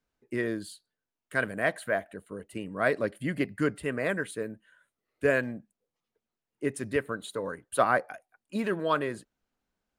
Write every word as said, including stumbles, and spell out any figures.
is kind of an X factor for a team, right? Like if you get good Tim Anderson, then it's a different story. So I, I either one is